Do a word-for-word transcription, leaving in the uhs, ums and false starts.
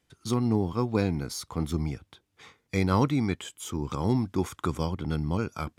sonore Wellness konsumiert. Einaudi mit zu Raumduft gewordenen Mollab